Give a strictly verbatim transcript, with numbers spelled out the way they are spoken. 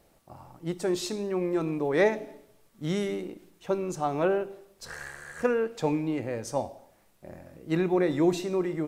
이천십육 년도에 이 현상을 잘 정리해서 일본의 요시노리